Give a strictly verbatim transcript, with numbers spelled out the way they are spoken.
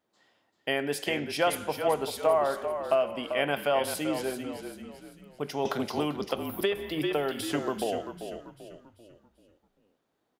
And this came just before the start of the N F L season, which will conclude with the fifty-third Super Bowl.